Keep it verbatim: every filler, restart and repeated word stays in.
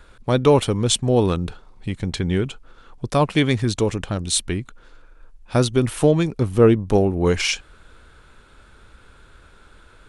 My daughter, Miss Morland," he continued, without leaving his daughter time to speak, "has been forming a very bold wish.